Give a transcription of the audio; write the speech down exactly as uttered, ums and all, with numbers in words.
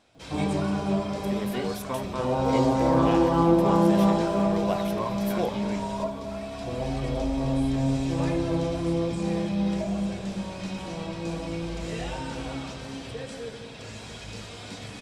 Force compound in position, relax on floor.